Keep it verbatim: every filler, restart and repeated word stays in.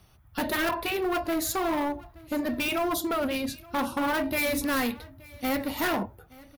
adapting what they saw in the Beatles movies A Hard Day's Night and Help